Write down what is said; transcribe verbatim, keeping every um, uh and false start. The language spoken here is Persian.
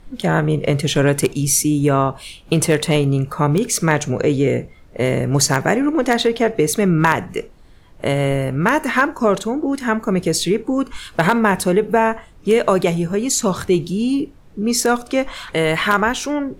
که همین انتشارات ایسی یا انترتینینگ کامیکس مجموعه مصوری رو منتشر کرد به اسم مد. مد هم کارتون بود، هم کامیک استریپ بود و هم مطالب و یه آگهی های ساختگی می ساخت که همشون